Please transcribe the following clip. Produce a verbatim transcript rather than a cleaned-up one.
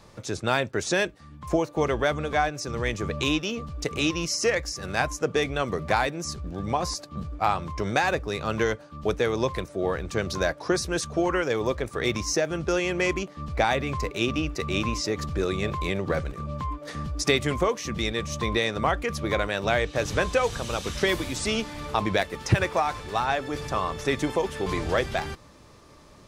Just nine percent. Fourth quarter revenue guidance in the range of eighty to eighty-six, and that's the big number. Guidance must um, dramatically under what they were looking for in terms of that Christmas quarter. They were looking for eighty-seven billion dollars maybe, guiding to eighty to eighty-six billion dollars in revenue. Stay tuned, folks. Should be an interesting day in the markets. We got our man Larry Pesavento coming up with Trade What You See. I'll be back at ten o'clock live with Tom. Stay tuned, folks. We'll be right back.